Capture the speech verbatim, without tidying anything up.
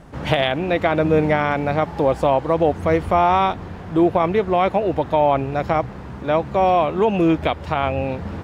แผนในการดำเนินงานนะครับตรวจสอบระบบไฟฟ้าดูความเรียบร้อยของอุปกรณ์นะครับแล้วก็ร่วมมือกับทาง